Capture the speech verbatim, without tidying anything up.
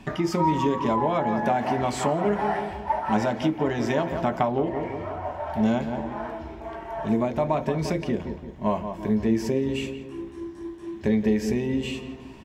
Aqui se eu medir aqui agora, ele está aqui na sombra, mas aqui, por exemplo, está calor, né? Ele vai estar tá batendo isso aqui, ó, ó, trinta e seis, trinta e seis,